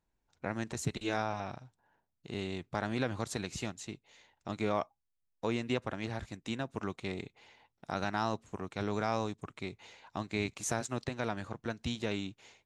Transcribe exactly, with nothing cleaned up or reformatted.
Realmente sería eh, para mí la mejor selección, sí. Aunque a- hoy en día para mí es Argentina por lo que ha ganado, por lo que ha logrado y porque aunque quizás no tenga la mejor plantilla y,